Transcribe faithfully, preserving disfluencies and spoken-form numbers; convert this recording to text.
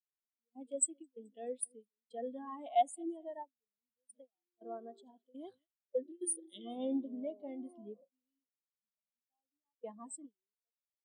है, जैसे कि विंटर से चल रहा है, ऐसे में अगर आप करवाना चाहते हैं एंड नेक एंड स्लीव यहाँ से